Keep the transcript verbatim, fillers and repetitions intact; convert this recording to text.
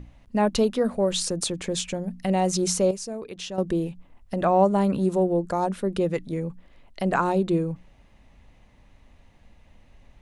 Now take your horse, said Sir Tristram, and as ye say so, it shall be, and all thine evil will God forgive it you, and I do.